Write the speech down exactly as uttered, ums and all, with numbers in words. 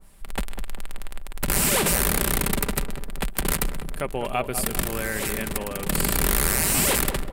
Couple opposite polarity envelopes.